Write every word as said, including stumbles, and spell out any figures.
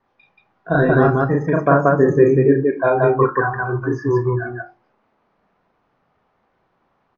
Además, es capaz de ser detectable por cámaras de seguridad.